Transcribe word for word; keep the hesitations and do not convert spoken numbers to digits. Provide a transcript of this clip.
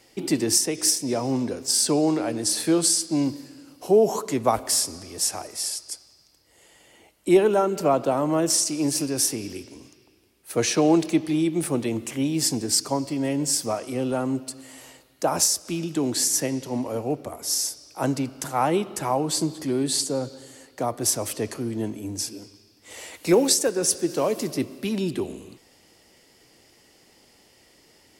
Mitte des sechsten Jahrhunderts, Sohn eines Fürsten, hochgewachsen, wie es heißt. Irland war damals die Insel der Seligen. Verschont geblieben von den Krisen des Kontinents war Irland das Bildungszentrum Europas. An die dreitausend Klöster gab es auf der grünen Insel. Kloster, das bedeutete Bildung.